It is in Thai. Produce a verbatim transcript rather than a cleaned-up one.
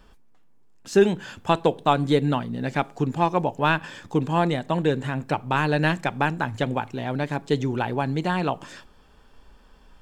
ซึ่งพอตกตอนเย็นหน่อยเนี่ยนะครับคุณพ่อก็บอกว่าคุณพ่อเนี่ยต้องเดินทางกลับบ้านแล้วนะกลับบ้านต่างจังหวัดแล้วนะครับจะอยู่หลายวันไม่ได้หรอก